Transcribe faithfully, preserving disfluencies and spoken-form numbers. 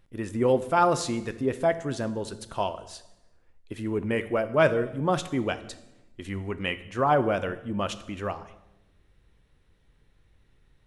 It is the old fallacy that the effect resembles its cause. If you would make wet weather, you must be wet. If you would make dry weather, you must be dry.